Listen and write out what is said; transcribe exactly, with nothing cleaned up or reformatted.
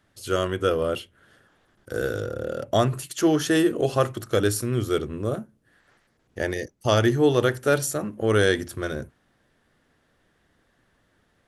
Cami de var. Ee, Antik çoğu şey o Harput Kalesi'nin üzerinde. Yani tarihi olarak dersen oraya gitmeni.